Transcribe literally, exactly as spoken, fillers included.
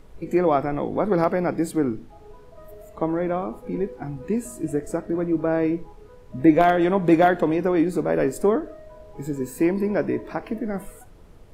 Ethyl water now. What will happen is this will come right off, peel it, and this is exactly what you buy Big R, you know Big R tomato we used to buy at the store? This is the same thing that they pack it in a